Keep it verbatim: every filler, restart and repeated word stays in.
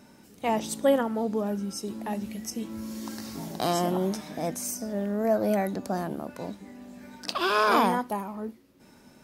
Yeah, she's playing on mobile, as you see, as you can see. And so. It's really hard to play on mobile. Ah! Not that hard.